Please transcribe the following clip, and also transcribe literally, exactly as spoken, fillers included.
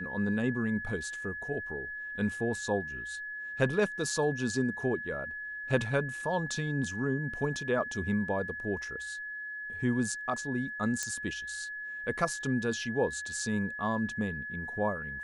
on the neighboring post for a corporal and four soldiers, had left the soldiers in the courtyard, had had Fantine's room pointed out to him by the portress, who was utterly unsuspicious, accustomed as she was to seeing armed men inquiring